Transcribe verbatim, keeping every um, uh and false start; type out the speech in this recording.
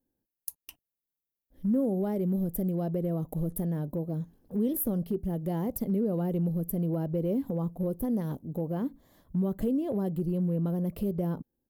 Nũũ warĩ mũhotani wa mbere wa kũhotana ngoga? Wilson Kiplagat niwe warĩ mũhotani wa mbere wa kũhotana ngoga mwaka-inĩ wa ngiri ĩmwe magana kenda